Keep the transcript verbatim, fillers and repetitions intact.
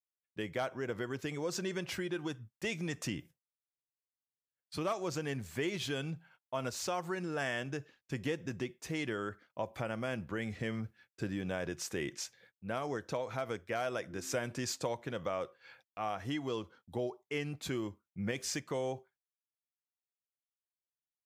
They got rid of everything. It wasn't even treated with dignity. So that was an invasion on a sovereign land to get the dictator of Panama and bring him to the United States. Now we're talk have a guy like DeSantis talking about uh, he will go into Mexico